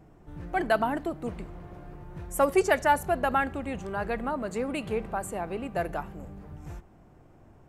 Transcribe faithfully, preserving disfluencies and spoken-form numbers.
પણ દબાણ તો તૂટ્યું। સૌથી ચર્ચાસ્પદ દબાણ તૂટ્યું જૂનાગઢમાં મજેવડી ગેટ પાસે આવેલી દરગાહનું।